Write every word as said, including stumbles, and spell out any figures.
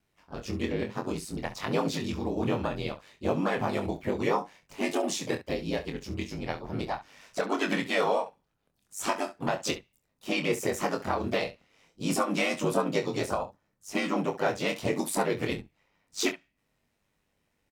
준비를 하고 있습니다. 장영실 이후로 오 년 만이에요. 연말 방영 목표고요. 태종시대 때 이야기를 준비 중이라고 합니다. 자, 문제 드릴게요. 사극 맛집, 케이비에스의 사극 가운데 이성계의 조선개국에서 세종조까지의 개국사를 그린 십